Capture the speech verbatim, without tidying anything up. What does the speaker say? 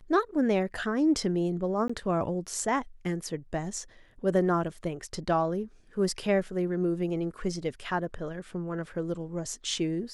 "Not when they are kind to me and belong to our old set," answered Bess, with a nod of thanks to Dolly, who was carefully removing an inquisitive caterpillar from one of her little russet shoes.